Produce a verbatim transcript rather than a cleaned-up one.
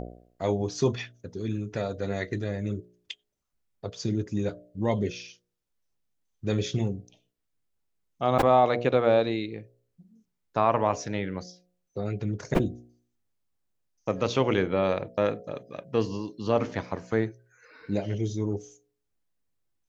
او الصبح فتقول لي انت ده انا كده يعني. absolutely لا rubbish. ده مش نوم. انا بقى على كده بقالي بتاع اربع سنين مثلا. طب انت متخلف. طب ده شغلي، ده ده, ده, ده, ده ظرفي حرفيا. لا مفيش ظروف.